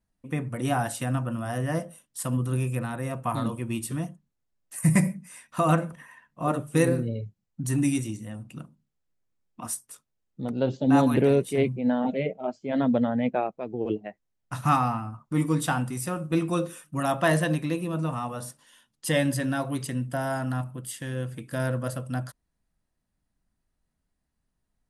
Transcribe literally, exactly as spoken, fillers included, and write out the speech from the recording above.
पे बढ़िया आशियाना बनवाया जाए, समुद्र के किनारे या पहाड़ों हम्म। के बीच में। और और फिर ओके। जिंदगी जी जाए, मतलब मस्त। मतलब ना कोई समुद्र के टेंशन। किनारे आशियाना बनाने का आपका गोल है। हाँ बिल्कुल शांति से, और बिल्कुल बुढ़ापा ऐसा निकले कि मतलब हाँ बस चैन से, ना कोई चिंता ना कुछ फिकर, बस अपना